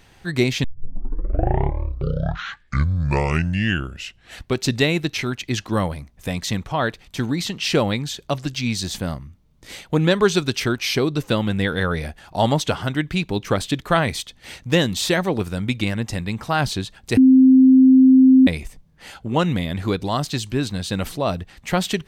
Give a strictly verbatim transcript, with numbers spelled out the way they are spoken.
congregation in nine years. But today the church is growing, thanks in part to recent showings of the Jesus Film. When members of the church showed the film in their area, almost one hundred people trusted Christ. Then several of them began attending classes to faith. One man who had lost his business in a flood trusted